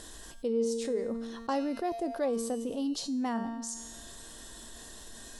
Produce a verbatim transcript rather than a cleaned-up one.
It is true, I regret the grace of the ancient manners.